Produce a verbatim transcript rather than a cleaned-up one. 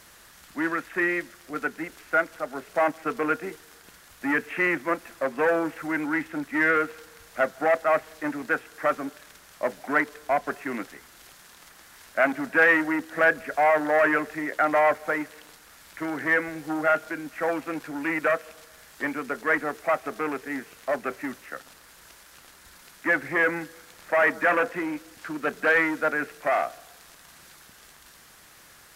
We receive with a deep sense of responsibility the achievement of those who in recent years have brought us into this present of great opportunity. And today we pledge our loyalty and our faith to him who has been chosen to lead us into the greater possibilities of the future. Give him fidelity to the day that is past.